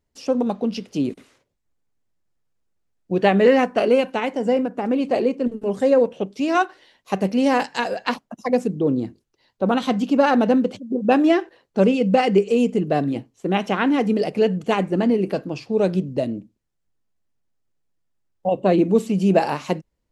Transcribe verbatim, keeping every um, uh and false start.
الشوربه ما تكونش كتير، وتعملي لها التقليه بتاعتها زي ما بتعملي تقليه الملوخيه وتحطيها، هتاكليها أ- احسن حاجه في الدنيا. طب انا هديكي بقى، ما دام بتحبي الباميه، طريقه بقى دقيه الباميه، سمعتي عنها؟ دي من الاكلات بتاعت زمان اللي كانت مشهوره جدا. اه طيب بصي، دي بقى